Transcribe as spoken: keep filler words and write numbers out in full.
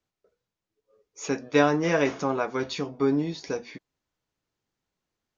Cette dernière étant la voiture bonus la plus